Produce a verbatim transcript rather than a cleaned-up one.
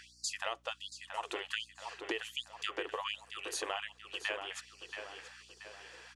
Si tratta di opportunità per figli o per provare a collezionare l'idea di